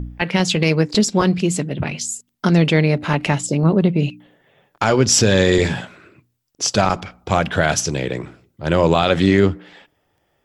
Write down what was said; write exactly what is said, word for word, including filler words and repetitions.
podcaster day with just one piece of advice on their journey of podcasting, what would it be? I would say stop podcrastinating. I know a lot of you